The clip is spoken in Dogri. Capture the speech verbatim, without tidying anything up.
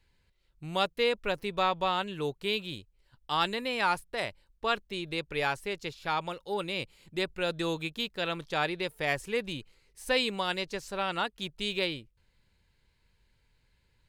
मते प्रतिभावान लोकें गी आह्‌नने आस्तै भर्ती दे प्रयासें च शामल होने दे प्रौद्योगिकी कर्मचारी दे फैसले दी स्हेई माह्‌नें च सराह्‌ना कीती गेई।